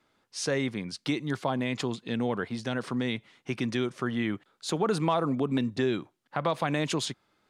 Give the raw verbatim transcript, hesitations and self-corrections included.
savings, getting your financials in order. He's done it for me. He can do it for you. So what does Modern Woodmen do? How about financial security?